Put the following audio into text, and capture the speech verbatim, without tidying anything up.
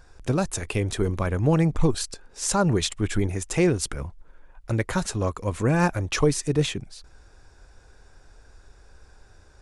The letter came to him by the morning post, sandwiched between his tailor's bill and a catalogue of rare and choice editions.